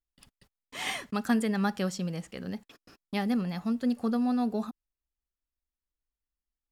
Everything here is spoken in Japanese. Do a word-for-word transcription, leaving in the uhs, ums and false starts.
まあ完全な負け惜しみですけどね。いやでもね、本当に子供のご飯